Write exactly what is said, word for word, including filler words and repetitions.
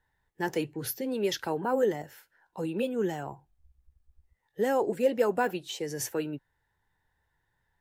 Na tej pustyni mieszkał mały lew o imieniu Leo. Leo uwielbiał bawić się ze swoimi